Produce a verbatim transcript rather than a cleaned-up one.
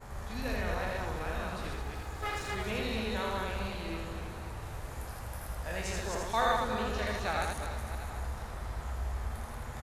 Do that in our life, Lord. I want to remain in you, not remain in you. And they said, well, apart from me, check this out.